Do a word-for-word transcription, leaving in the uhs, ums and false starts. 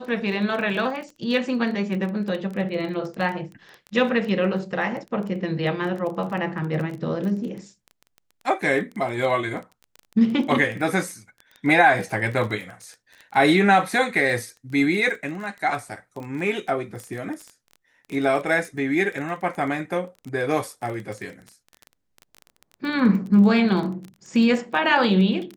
prefieren los relojes y el cincuenta y siete punto ocho prefieren los trajes. Yo prefiero los trajes porque tendría más ropa para cambiarme todos los días. Ok, válido, válido. Ok, entonces, mira esta, ¿qué te opinas? Hay una opción que es vivir en una casa con mil habitaciones y la otra es vivir en un apartamento de dos habitaciones. Hmm, bueno, si es para vivir,